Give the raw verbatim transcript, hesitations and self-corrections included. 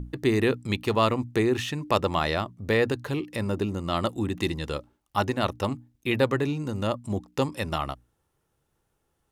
പേര് മിക്കവാറും പേർഷ്യൻ പദമായ ബേദഖൽ എന്നതിൽ നിന്നാണ് ഉരുത്തിരിഞ്ഞത്, അതിനർത്ഥം ഇടപെടലിൽ നിന്ന് മുക്തം എന്നാണ്.